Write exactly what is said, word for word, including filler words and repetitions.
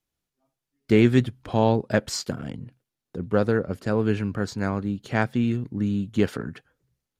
David Paul Epstein, the brother of television personality Kathie Lee Gifford.